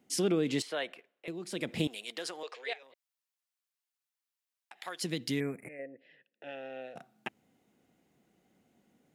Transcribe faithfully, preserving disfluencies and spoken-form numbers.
It's literally just like, it looks like a painting. It doesn't look real. Yeah. Parts of it do. And uh,